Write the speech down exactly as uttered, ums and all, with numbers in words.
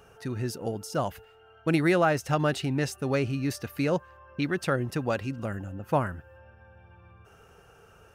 to his old self. When he realized how much he missed the way he used to feel, he returned to what he'd learned on the farm.